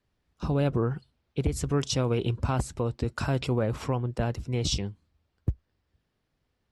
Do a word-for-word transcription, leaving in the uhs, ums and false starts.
However, it is virtually impossible to calculate from that definition.